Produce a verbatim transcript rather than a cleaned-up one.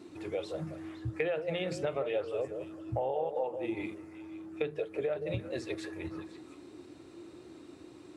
Creatinine is never reabsorbed. All of the filter creatinine is excreted.